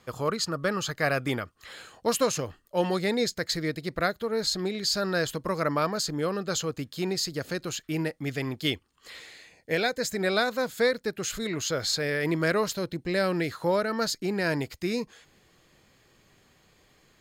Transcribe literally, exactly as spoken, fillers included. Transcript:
χωρίς να μπαίνουν σε καραντίνα. Ωστόσο, ομογενείς ταξιδιωτικοί πράκτορες μίλησαν στο πρόγραμμά μας, σημειώνοντας ότι η κίνηση για φέτος είναι μηδενική. Ελάτε στην Ελλάδα, φέρτε τους φίλους σας, ενημερώστε ότι πλέον η χώρα μας είναι ανοιχτή